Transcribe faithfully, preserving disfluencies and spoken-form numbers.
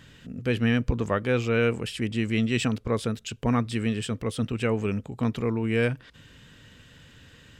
Weźmiemy pod uwagę, że właściwie dziewięćdziesiąt procent czy ponad dziewięćdziesiąt procent udziału w rynku kontroluje